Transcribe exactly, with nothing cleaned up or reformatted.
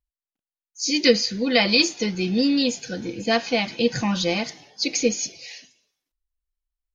Ci-dessous la liste des ministres des Affaires étrangères successifs.